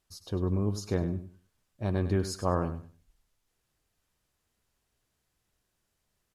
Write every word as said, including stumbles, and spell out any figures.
to remove skin and induce scarring.